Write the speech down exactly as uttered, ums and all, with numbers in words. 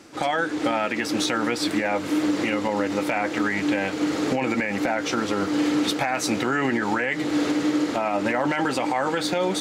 car uh, to get some service if you have, you know, go right to the factory to one of the manufacturers or just passing through in your rig. Uh, they are members of Harvest Host.